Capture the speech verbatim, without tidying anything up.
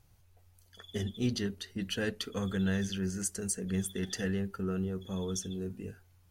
In Egypt, he tried to organize resistance against the Italian colonial powers in Libya.